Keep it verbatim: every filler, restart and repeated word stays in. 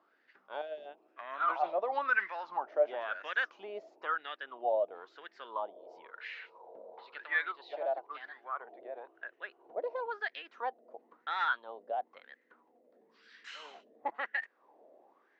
Uh, um, there's another one that involves more treasure. Yeah, chests. But at least they're not in water, so it's a lot easier. Did you get the yeah, one you just shoot out of the cannon? Water to get it. Uh, wait, where the hell was the eighth red? Ah, no, god damn it. No.